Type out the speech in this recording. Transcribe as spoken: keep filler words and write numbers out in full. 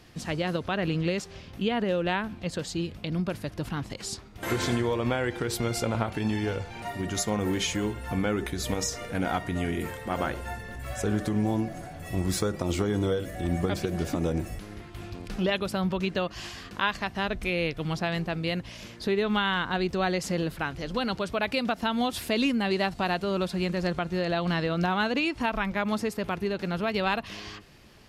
ensayado para el inglés, y Areola, eso sí, en un perfecto francés. Wishing you all a Merry Christmas and a Happy New Year. We just want to wish you a Merry Christmas and a Happy New Year. Bye bye. Salut tout le monde. On vous souhaite un joyeux Noël et une bonne fête de fin d'année. Le ha costado un poquito a Hazard, que como saben también su idioma habitual es el francés. Bueno, pues por aquí empezamos. Feliz Navidad para todos los oyentes del partido de la Una de Onda Madrid. Arrancamos este partido que nos va a llevar